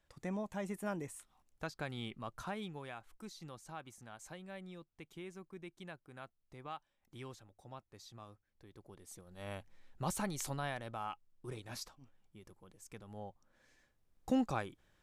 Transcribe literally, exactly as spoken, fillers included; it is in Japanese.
とても大切なんです。確かに、まあ、介護や福祉のサービスが災害によって継続できなくなっては利用者も困ってしまうというところですよね。まさに備えあれば憂いなしというところですけども、今回